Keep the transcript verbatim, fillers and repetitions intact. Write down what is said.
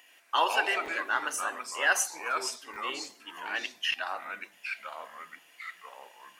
Außerdem übernahm es seine ersten großen Tourneen in die Vereinigten Staaten.